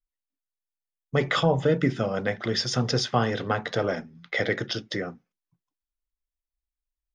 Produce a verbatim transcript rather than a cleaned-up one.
Mae cofeb iddo yn Eglwys y Santes Fair Magdalen, Cerrig y Drydion.